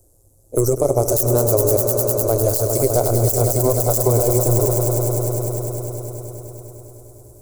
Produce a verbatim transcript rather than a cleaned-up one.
Europar Batasunean daude, baina zatiketa administratiboak asko eragiten du.